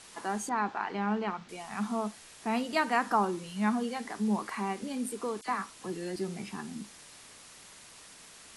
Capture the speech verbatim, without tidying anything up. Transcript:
到下巴，两两边，然后反正一定要给它搞匀，然后一定要给它抹开，面积够大，我觉得就没啥问题。